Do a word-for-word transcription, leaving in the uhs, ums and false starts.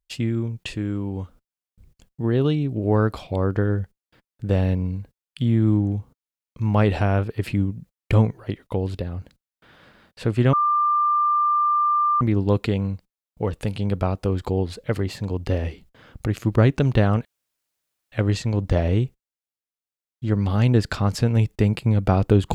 you to really work harder than you might have if you don't write your goals down. So if you don't be looking or thinking about those goals every single day, but if you write them down every single day, your mind is constantly thinking about those goals